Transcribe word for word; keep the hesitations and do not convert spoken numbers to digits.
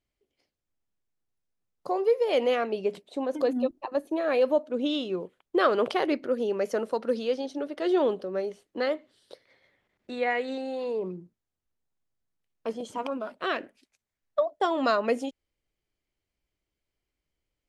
Conviver, né, amiga? Tipo, tinha umas coisas que eu Uhum. ficava assim, ah, eu vou pro Rio. Não, eu não quero ir pro Rio, mas se eu não for pro Rio, a gente não fica junto, mas, né? E aí, a gente tava mal. Ah, não tão mal, mas a gente